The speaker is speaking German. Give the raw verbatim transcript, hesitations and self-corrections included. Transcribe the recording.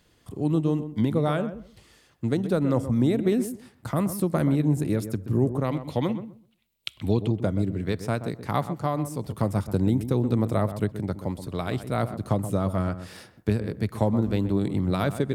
und und und, mega geil. Und wenn du dann noch mehr willst, kannst du bei mir ins erste Programm kommen, wo du bei mir über die Webseite kaufen kannst, oder du kannst auch den Link da unten mal draufdrücken, da kommst du gleich drauf. Du kannst es auch äh, be- bekommen, wenn du im Live-Webinar